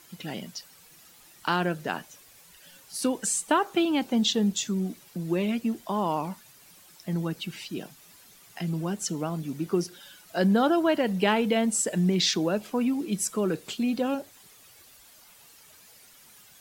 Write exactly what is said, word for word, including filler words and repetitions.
the client out of that. So start paying attention to where you are and what you feel and what's around you. Because another way that guidance may show up for you, it's called a clear,